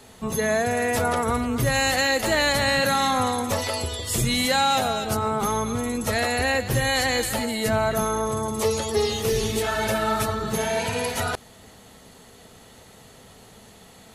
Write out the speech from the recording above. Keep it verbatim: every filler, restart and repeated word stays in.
Jai Ram Jai Jai Ram Siya Ram Jai Jai Siya Ram.